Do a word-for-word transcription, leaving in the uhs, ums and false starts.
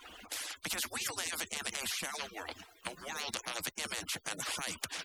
Because we live in a shallow world, a world of image and hype.